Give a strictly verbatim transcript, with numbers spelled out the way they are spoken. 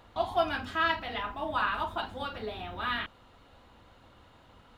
ก็คนมันพลาดไปแล้วป้าวะก็ขอโทษไปแล้วว่า